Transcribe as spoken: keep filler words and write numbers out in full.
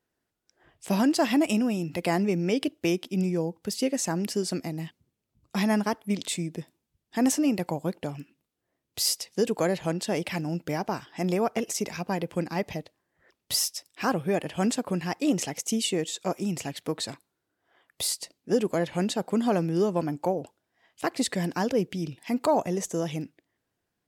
For Hunter, han er endnu en, der gerne vil make it big i New York på cirka samme tid som Anna. Og han er en ret vild type. Han er sådan en, der går rygter om. Psst, ved du godt, at Hunter ikke har nogen bærbar? Han laver alt sit arbejde på en iPad. Psst, har du hørt, at Hunter kun har én slags t-shirts og én slags bukser? Psst, ved du godt, at Hunter kun holder møder, hvor man går? Faktisk kører han aldrig i bil. Han går alle steder hen.